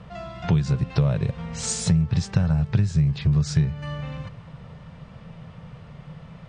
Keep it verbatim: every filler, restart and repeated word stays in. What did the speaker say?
pois a vitória sempre estará presente em você.